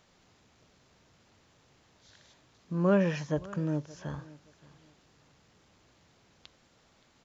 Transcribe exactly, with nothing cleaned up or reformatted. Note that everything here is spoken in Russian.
можешь заткнуться